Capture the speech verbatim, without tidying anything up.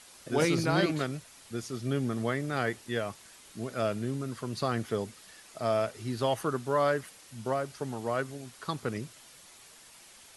This Wayne is Knight. Newman. This is Newman. Wayne Knight. Yeah. Uh, Newman from Seinfeld. Uh, he's offered a bribe, bribe from a rival company